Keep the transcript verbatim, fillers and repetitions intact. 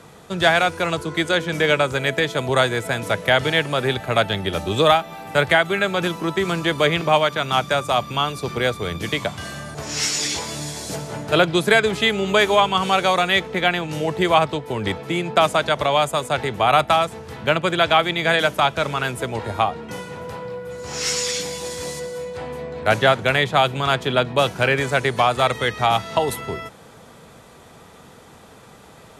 जाहिरात करणं चुकीचं, शिंदे गटाचे नेते शंभूराज देसाईंचा कॅबिनेटमधील खडाजंगीला दुजोरा, तर कॅबिनेटमधील कृती म्हणजे बहीण भावाच्या नात्याचा अपमान, सुप्रिया सुळेंची टीका. सलग दुसऱ्या दिवशी मुंबई गोवा महामार्गावर अनेक ठिकाणी मोठी वाहतूक कोंडी, तीन तासाच्या प्रवासासाठी बारा तास. गणपतीला गावी निघालेल्या चाकरमान्यांचे मोठे हाल. राज्यात गणेश आगमनाची लगबग, खरेदीसाठी बाजारपेठा हाऊसफुल.